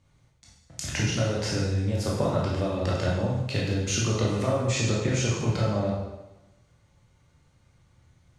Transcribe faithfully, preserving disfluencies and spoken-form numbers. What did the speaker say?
czy już nawet nieco ponad dwa lata temu, kiedy przygotowywałem się do pierwszych ultramaratońskich